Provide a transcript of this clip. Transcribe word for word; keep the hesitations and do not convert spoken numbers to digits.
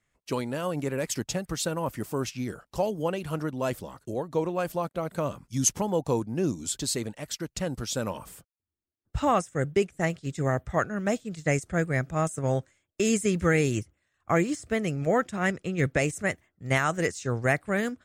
Join now and get an extra ten percent off your first year. Call one eight hundred LifeLock or go to lifelock dot com. Use promo code NEWS to save an extra ten percent off. Pause for a big thank you to our partner making today's program possible, Easy Breathe. Are you spending more time in your basement now that it's your rec room?